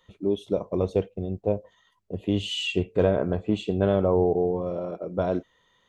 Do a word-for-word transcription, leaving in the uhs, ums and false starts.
فلوس، لا خلاص اركن انت. مفيش الكلام، مفيش ان انا لو آه، بقى